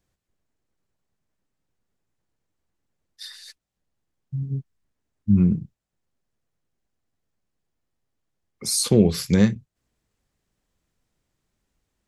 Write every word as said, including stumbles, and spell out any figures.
うん。そうですね。